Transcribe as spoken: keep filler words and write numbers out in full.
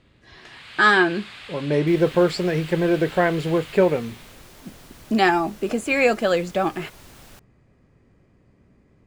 Um, or maybe the person that he committed the crimes with killed him. No, because serial killers don't